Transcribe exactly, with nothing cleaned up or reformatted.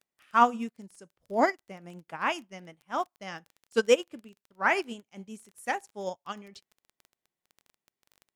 how you can support them and guide them and help them so they could be thriving and be successful on your team.